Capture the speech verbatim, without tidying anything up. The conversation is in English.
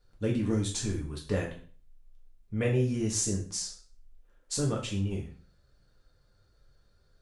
Lady Rose, too, was dead. Many years since. So much he knew.